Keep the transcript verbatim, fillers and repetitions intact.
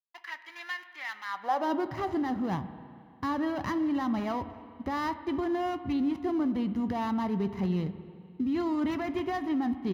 खाथिनि मानसिया माब्लाबाबो खाजोना होआ आरो आंनि लामायाव गासिबोनो बिनि सोमोन्दै दुगा मारिबाय थायो। बियो ओरैबायदि गाज्रि मानसि।